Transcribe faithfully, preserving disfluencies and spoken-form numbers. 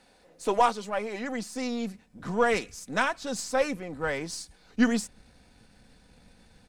So watch this right here. You receive grace, not just saving grace. You receive